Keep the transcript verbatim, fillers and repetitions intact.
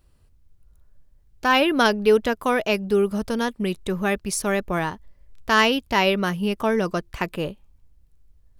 তাইৰ মাক দেউতাকৰ এক দুৰ্ঘটনাত মৃত্যু হোৱাৰ পিছৰে পৰা তাই তাইৰ মাহীয়েকৰ লগত থাকে।